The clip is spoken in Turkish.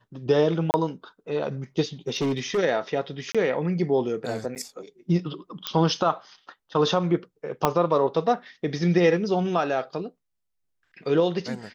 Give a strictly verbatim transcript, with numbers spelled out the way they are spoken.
Değerli malın e, bütçesi şeyi düşüyor ya, fiyatı düşüyor ya, onun gibi oluyor biraz. Hani Evet. e, sonuçta çalışan bir e, pazar var ortada ve bizim değerimiz onunla alakalı. Öyle olduğu için Aynen.